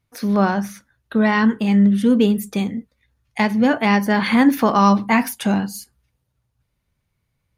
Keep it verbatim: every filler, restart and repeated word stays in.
Cotsworth, Graham and Rubinstein, as well as a handful of extras.